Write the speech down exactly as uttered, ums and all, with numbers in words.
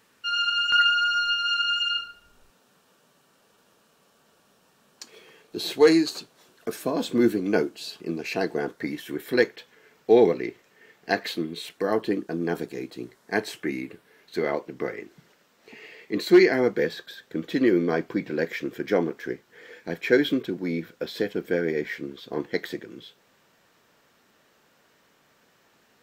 The swathes of fast-moving notes in the Chagrin piece reflect, orally, axons sprouting and navigating at speed throughout the brain. In three arabesques, continuing my predilection for geometry, I have chosen to weave a set of variations on hexagons.